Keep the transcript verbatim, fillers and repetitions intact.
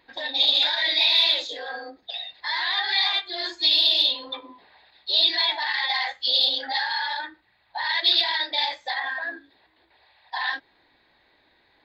To be a nation, I like to sing in my Father's kingdom, far beyond the sun.